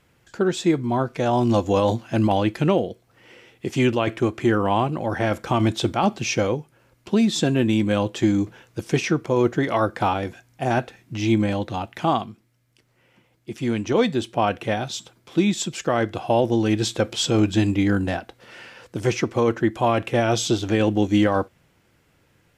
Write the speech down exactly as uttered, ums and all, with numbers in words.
courtesy of Mark Allen Lovewell and Molly Knoll. If you'd like to appear on or have comments about the show, please send an email to the Fisher Poetry Archive at gmail dot com. If you enjoyed this podcast, please subscribe to haul the latest episodes into your net. The Fisher Poetry Podcast is available via our